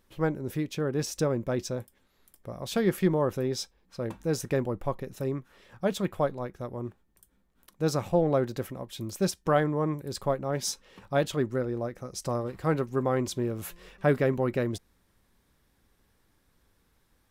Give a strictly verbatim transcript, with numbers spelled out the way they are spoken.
implement in the future. It is still in beta, but I'll show you a few more of these. So there's the Game Boy Pocket theme. I actually quite like that one. There's a whole load of different options. This brown one is quite nice. I actually really like that style. It kind of reminds me of how Game Boy games